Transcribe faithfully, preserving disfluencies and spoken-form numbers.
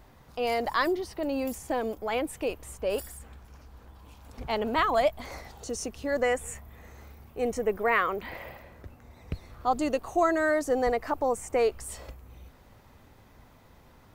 And I'm just going to use some landscape stakes and a mallet to secure this into the ground. I'll do the corners and then a couple of stakes